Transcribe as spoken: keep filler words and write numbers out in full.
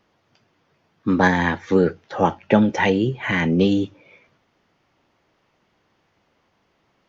Mà vượt thoạt trông thấy Hà Ni